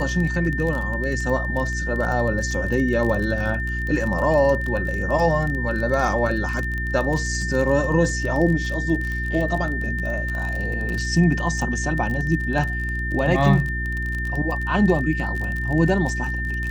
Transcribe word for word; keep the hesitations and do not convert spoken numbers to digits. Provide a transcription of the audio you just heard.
عشان يخلّي الدول العربية سواء مصر بقى والّا السعودية والّا الإمارات والّا إيران والّا بقى والّا حتى بُص ر روسيا هو مش قصده هو طبعًا د آآ الصين بتأثّر بالسلب على الناس دي كلّها، ولكن آه. هو عنده أمريكا أولًا، هو ده لمصلحة أمريكا.